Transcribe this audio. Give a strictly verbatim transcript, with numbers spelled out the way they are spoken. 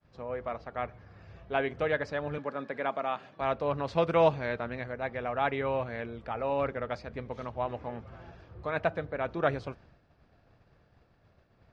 Hoy para sacar la victoria, que sabemos lo importante que era para, para todos nosotros. Eh, también es verdad que el horario, el calor, creo que hacía tiempo que no jugábamos con, con estas temperaturas y eso